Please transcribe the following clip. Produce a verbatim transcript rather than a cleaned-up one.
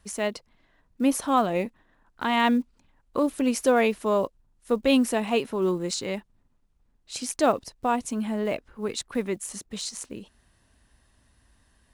He said, "Miss Harlowe, I am awfully sorry for, for being so hateful all this year." She stopped, biting her lip, which quivered suspiciously.